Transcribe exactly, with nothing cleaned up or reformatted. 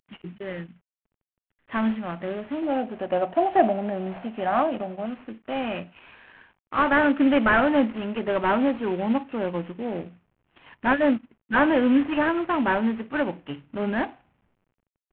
네. 잠시만, 내가 생각해보자. 내가 평소에 먹는 음식이랑 이런 거 했을 때, 아, 나는 근데 마요네즈인 게 내가 마요네즈를 워낙 좋아해가지고, 나는, 나는 음식에 항상 마요네즈 뿌려 먹게. 너는?